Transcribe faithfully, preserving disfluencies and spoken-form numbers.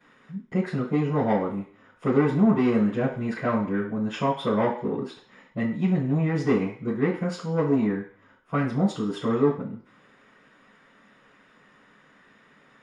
takes an occasional holiday, for there is no day in the Japanese calendar when the shops are all closed, and even New Year's Day, the great festival of the year, finds most of the stores open.